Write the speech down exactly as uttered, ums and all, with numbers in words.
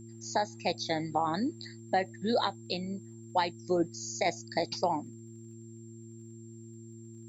Saskatchewan, but grew up in Whitewood, Saskatchewan.